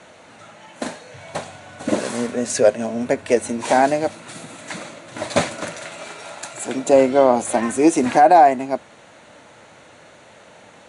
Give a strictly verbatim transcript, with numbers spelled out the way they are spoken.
นี่ในส่วนของแพ็กเกจสินค้านะครับสนใจก็สั่งซื้อสินค้าได้นะครับ